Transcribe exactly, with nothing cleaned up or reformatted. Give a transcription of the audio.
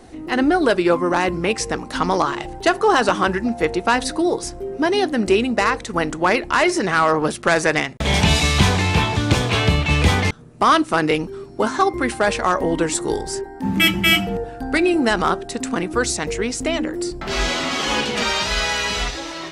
and a mill levy override makes them come alive. Jeffco has one hundred fifty-five schools, many of them dating back to when Dwight Eisenhower was president. Bond funding will help refresh our older schools, bringing them up to twenty-first century standards.